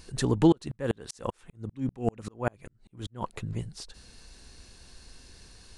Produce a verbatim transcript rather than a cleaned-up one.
until the bullet embedded itself in the blue board of the wagon, he was not convinced.